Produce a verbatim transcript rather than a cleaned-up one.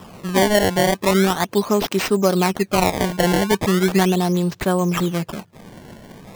V vé vé bé pre mňa Apuchovský súbor Makita es bé najväčším vyznamenaním v celom živote.